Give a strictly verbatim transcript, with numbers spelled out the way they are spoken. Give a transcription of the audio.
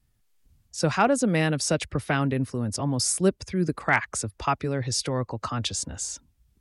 So how does a man of such profound influence almost slip through the cracks of popular historical consciousness?